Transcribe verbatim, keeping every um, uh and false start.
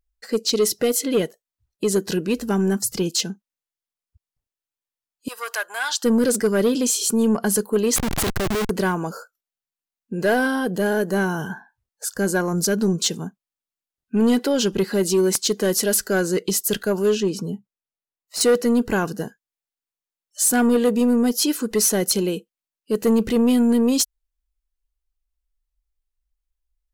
хоть через пять лет и затрубит вам навстречу. И вот однажды мы разговорились с ним о закулисных цирковых драмах. «Да, да, да», — сказал он задумчиво. «Мне тоже приходилось читать рассказы из цирковой жизни. Все это неправда. Самый любимый мотив у писателей — это непременно месть